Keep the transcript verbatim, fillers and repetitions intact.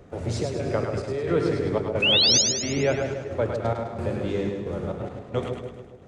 oficial del carnicero es el que va a estar en la carnicería, despachar, vendiendo, ¿verdad? No,